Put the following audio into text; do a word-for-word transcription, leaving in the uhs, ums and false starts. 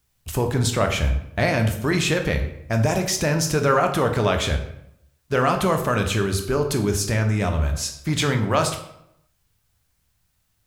full construction, and free shipping, and that extends to their outdoor collection. Their outdoor furniture is built to withstand the elements, featuring rust